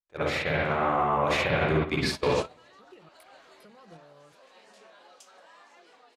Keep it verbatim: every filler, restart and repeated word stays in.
La scena, la scena che ho visto.